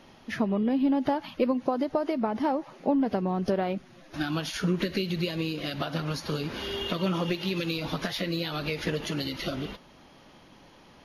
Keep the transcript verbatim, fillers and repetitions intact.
সমন্বয়হীনতা এবং পদে পদে বাধাও অন্যতম অন্তরায়। আমার শুরুটাতেই যদি আমি বাধাগ্রস্ত হই তখন হবে কি মানে হতাশা নিয়ে আমাকে ফেরত চলে যেতে হবে।